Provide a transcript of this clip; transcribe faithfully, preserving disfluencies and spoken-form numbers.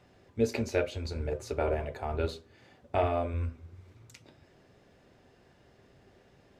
Misconceptions and myths about anacondas. Um,